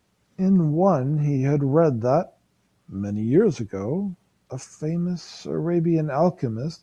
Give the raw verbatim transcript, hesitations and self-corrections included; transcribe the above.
In one he had read that, many years ago, a famous Arabian alchemist